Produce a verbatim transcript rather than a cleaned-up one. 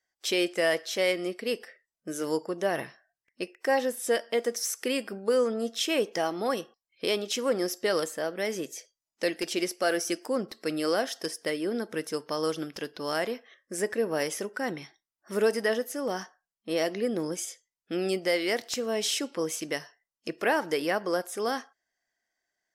Чей-то отчаянный крик, звук удара. И, кажется, этот вскрик был не чей-то, а мой. Я ничего не успела сообразить. Только через пару секунд поняла, что стою на противоположном тротуаре, закрываясь руками. Вроде даже цела. Я оглянулась. Недоверчиво ощупала себя. И правда, я была цела.